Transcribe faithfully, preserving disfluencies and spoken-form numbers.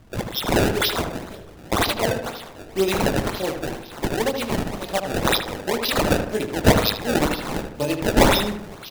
really important. We're looking at a couple of things. We're pretty good, but it